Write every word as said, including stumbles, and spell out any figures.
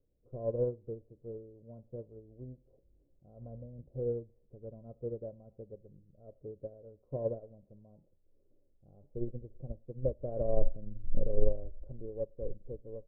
chat of basically once every week. Uh, my main page, because I don't update it that much, I get to update that or crawl that once a month. Uh, so you can just kind of submit that off, and it'll uh, come to your website and take a look.